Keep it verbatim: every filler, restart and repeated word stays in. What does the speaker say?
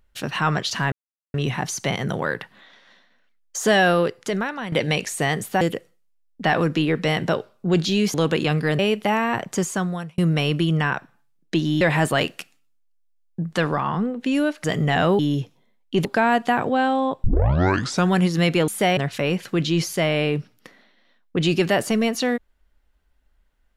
of how much time you have spent in the Word. So in my mind, it makes sense that that would be your bent, but would you a little bit younger say that to someone who maybe not be or has like the wrong view of, doesn't know either God that well? Someone who's maybe a say in their faith, would you say, would you give that same answer?